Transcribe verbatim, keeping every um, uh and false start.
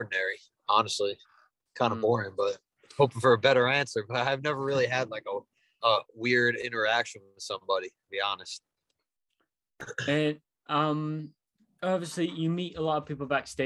ordinary, honestly. Kind of mm. boring, but hoping for a better answer. But I've never really had like a, a weird interaction with somebody, to be honest. And um, obviously, you meet a lot of people backstage.